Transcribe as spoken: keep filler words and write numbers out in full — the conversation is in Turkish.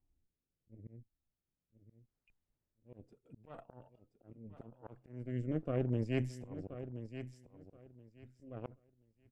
Hı hı. Hı hı. Evet. Ya, a- evet. Yani Akdeniz'de yüzmek de ayrı meziyet ister zaten. Ayrı meziyet ister zaten.